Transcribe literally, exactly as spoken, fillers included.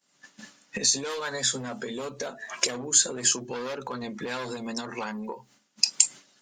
Slogan es una pelota que abusa de su poder con empleados de menor rango.